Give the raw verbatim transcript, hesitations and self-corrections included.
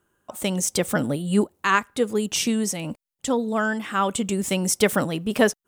things differently. You actively choosing to learn how to do things differently, because